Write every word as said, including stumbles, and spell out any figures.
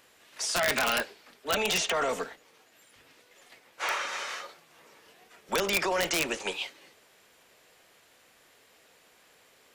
Sorry about it. Let me just start over. Will you go on a date with me?